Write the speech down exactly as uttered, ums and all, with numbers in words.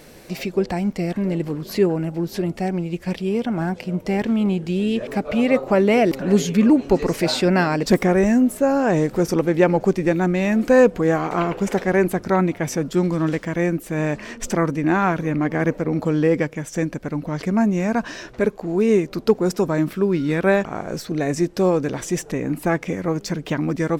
Difficoltà interne nell'evoluzione, evoluzione in termini di carriera, ma anche in termini di capire qual è lo sviluppo professionale. C'è carenza e questo lo viviamo quotidianamente, poi a, a questa carenza cronica si aggiungono le carenze straordinarie, magari per un collega che è assente per un qualche maniera, per cui tutto questo va a influire uh, sull'esito dell'assistenza che ero, cerchiamo di erogare.